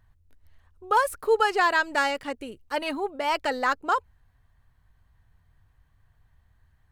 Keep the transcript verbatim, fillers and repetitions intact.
બસ ખૂબ જ આરામદાયક હતી અને હું બે કલાકમાં